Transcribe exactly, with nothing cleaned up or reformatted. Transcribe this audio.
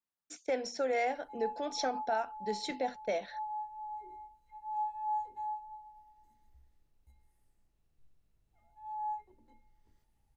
Le système solaire ne contient pas de super-Terre.